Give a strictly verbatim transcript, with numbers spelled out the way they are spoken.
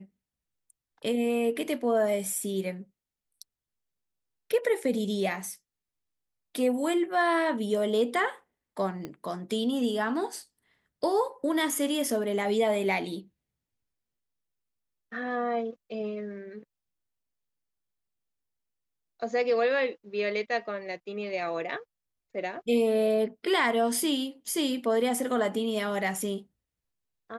Eh, ¿qué te puedo decir? ¿Qué preferirías? ¿Que vuelva Violeta con, con Tini, digamos? ¿O una serie sobre la vida de Lali? Ay, em, o sea que vuelva Violeta con la Tini de ahora, ¿será? Eh, claro, sí, sí, podría ser con la Tini de ahora, sí.